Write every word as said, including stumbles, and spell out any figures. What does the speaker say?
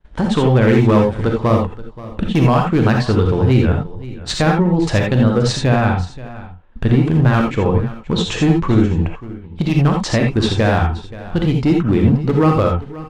That's all very well for the club, but you might relax a little here. Scarborough will take another cigar. But even Mountjoy was too prudent. He did not take the cigar, but he did win the rubber.